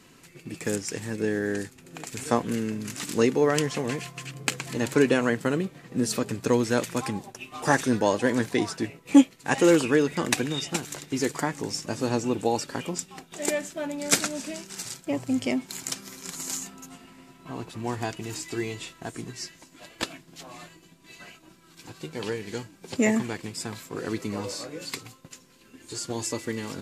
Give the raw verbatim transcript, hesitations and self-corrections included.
because it had their, their fountain label around here somewhere, right? And I put it down right in front of me, and this fucking throws out fucking crackling balls right in my face, dude. I thought there was a regular fountain, but no, it's not. These are crackles. That's what has little balls, crackles. Are you guys finding everything okay? Yeah, thank you. I like some more happiness, three inch happiness. I think I'm ready to go. Yeah. I'll come back next time for everything else. So, just small stuff right now.